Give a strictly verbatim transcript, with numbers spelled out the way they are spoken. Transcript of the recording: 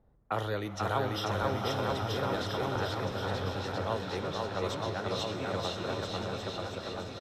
Es realitzarà un serà un serà un